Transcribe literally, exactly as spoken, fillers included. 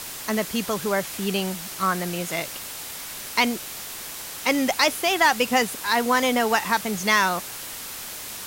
and the people who are feeding on the music. And and I say that because I want to know what happens now.